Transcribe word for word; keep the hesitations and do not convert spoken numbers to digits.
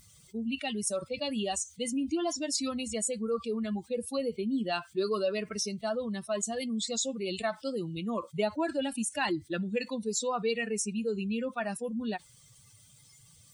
Pública Luisa Ortega Díaz desmintió las versiones y aseguró que una mujer fue detenida luego de haber presentado una falsa denuncia sobre el rapto de un menor. De acuerdo a la fiscal, la mujer confesó haber recibido dinero para formular